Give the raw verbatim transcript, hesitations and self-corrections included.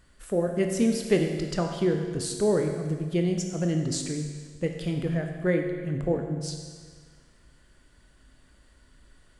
For it seems fitting to tell here the story of the beginnings of an industry that came to have great importance.